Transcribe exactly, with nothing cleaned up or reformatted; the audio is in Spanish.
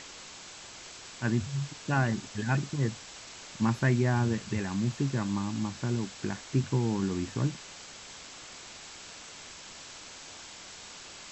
A ti te gusta el, el arte más allá de, de la música, más, más a lo plástico o lo visual.